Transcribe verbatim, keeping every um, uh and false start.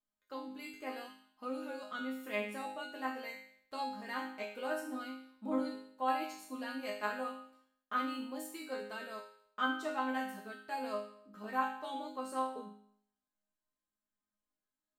Complete केलो. हळूहळू आमी फ्रेंड जावपाक लागले. तो घरांत एकलोच न्हय म्हणून कॉलेज स्कुलांक येतालो आनी मस्ती करतालो, आमच्या वांगडा झगडटालो, घराक कोमो कसो